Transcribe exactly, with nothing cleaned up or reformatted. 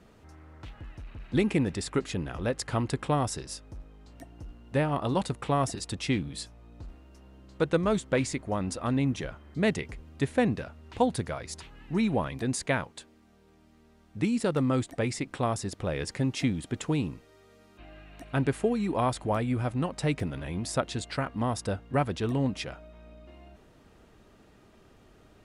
Link in the description. Now let's come to classes. There are a lot of classes to choose, but the most basic ones are Ninja, Medic, Defender, Poltergeist, Rewind and Scout. These are the most basic classes players can choose between. And before you ask why you have not taken the names such as Trap Master, Ravager Launcher,